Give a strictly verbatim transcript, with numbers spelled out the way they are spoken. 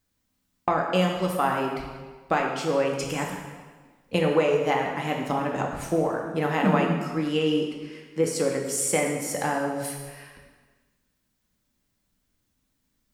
are amplified by joy together in a way that I hadn't thought about before. You know, how do I create this sort of sense of